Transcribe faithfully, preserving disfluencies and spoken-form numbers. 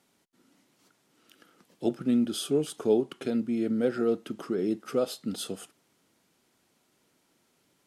Opening the source code can be a measure to create trust in software.